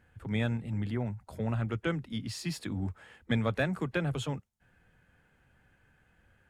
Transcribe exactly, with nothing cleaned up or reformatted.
på mere end en million kroner. Han blev dømt i, i sidste uge. Men hvordan kunne den her person